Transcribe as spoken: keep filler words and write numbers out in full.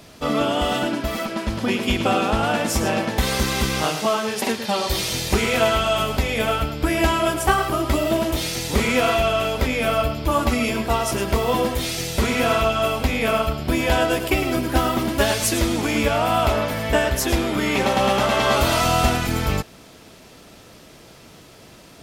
Run, we keep our eyes set on what is to come. We are, we are, we are unstoppable. We are, we are for the impossible. We are, we are, we are the kingdom come. That's who we are, that's who we are.